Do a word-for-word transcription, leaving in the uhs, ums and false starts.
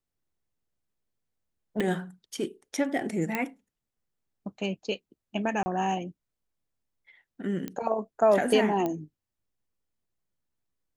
Được, chị chấp nhận thử thách. Ok chị, em bắt đầu đây. Ừ, Câu câu đầu sẵn tiên sàng. này.